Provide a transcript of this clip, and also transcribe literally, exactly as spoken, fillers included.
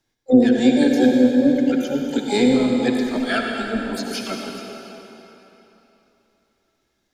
In der Regel sind gut betuchte Gamer mit V R-Brillen ausgestattet.